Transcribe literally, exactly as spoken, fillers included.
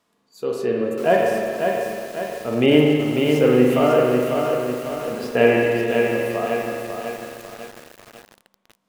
Associated with X, X, X, a mean, a mean seventy-five, seventy-five, seventy-five, and the standard, standard of five, five, five.